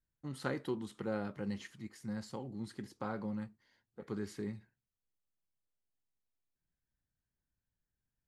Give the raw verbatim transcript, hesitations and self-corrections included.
Não sai todos pra, pra Netflix, né? Só alguns que eles pagam, né? Pra poder ser.